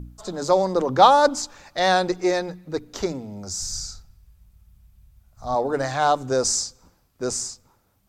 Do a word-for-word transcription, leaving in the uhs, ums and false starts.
in his own little gods and in the kings. Uh, we're going to have this, this